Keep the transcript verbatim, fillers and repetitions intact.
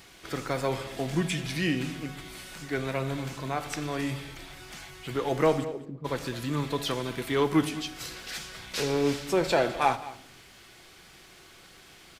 który kazał obrócić drzwi generalnemu wykonawcy, no i żeby obrobić, chować te drzwi, no to trzeba najpierw je obrócić. Co ja chciałem? A,